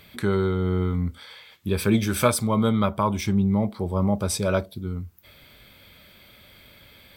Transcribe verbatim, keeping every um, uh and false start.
Que, il a fallu que je fasse moi-même ma part du cheminement pour vraiment passer à l'acte de...